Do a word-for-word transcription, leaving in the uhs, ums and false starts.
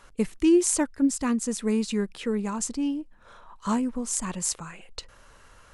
If these circumstances raise your curiosity, I will satisfy it.